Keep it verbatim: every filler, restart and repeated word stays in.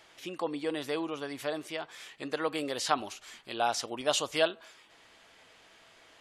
cinco millones de euros de diferencia entre lo que ingresamos en la Seguridad Social